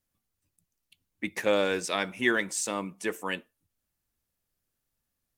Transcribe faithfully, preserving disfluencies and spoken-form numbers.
because I'm hearing some different